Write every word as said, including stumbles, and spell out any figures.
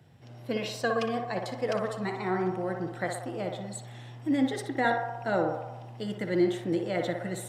Finished sewing it, I took it over to my ironing board and pressed the edges. And then just about, oh, eighth of an inch from the edge, I put a